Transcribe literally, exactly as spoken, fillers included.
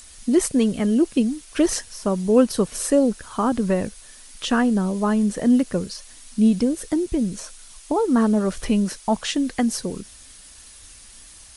Listening and looking, Chris saw bolts of silk, hardware, china, wines and liquors, needles and pins, all manner of things auctioned and sold.